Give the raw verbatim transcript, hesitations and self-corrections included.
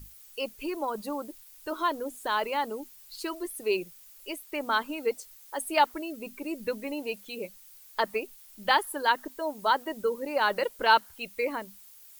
ਇੱਥੇ ਮੌਜੂਦ ਤੁਹਾਨੂੰ ਸਾਰਿਆਂ ਨੂੰ ਸ਼ੁਭ ਸਵੇਰ। ਇਸ ਤਿਮਾਹੀ ਵਿੱਚ ਅਸੀਂ ਆਪਣੀ ਵਿਕਰੀ ਦੁੱਗਣੀ ਵੇਖੀ ਹੈ ਅਤੇ ਦਸ ਲੱਖ ਤੋਂ ਵੱਧ ਦੋਹਰੇ ਆਰਡਰ ਪ੍ਰਾਪਤ ਕੀਤੇ ਹਨ।